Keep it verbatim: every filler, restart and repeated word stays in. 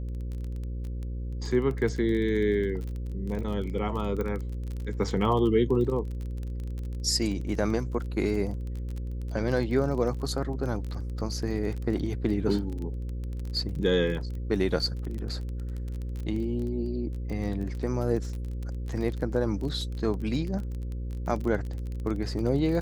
Sí, porque así menos el drama de tener estacionado el vehículo y todo. Sí, y también porque al menos yo no conozco esa ruta en auto, entonces es, peli- y es peligroso. Uh, Sí, ya, ya, ya. es peligroso, es peligroso. Y el tema de tener que andar en bus te obliga a apurarte, porque si no llegas